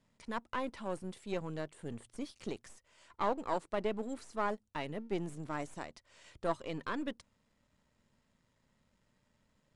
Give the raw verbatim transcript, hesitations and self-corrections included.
Knapp eintausendvierhundertfünfzig Klicks. Augen auf bei der Berufswahl, eine Binsenweisheit. Doch in Anbetracht